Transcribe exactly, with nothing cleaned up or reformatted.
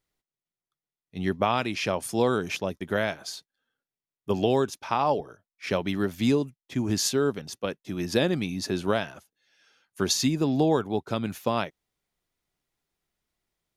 and your body shall flourish like the grass. The Lord's power shall be revealed to his servants, but to his enemies his wrath. For see, the Lord will come in fire.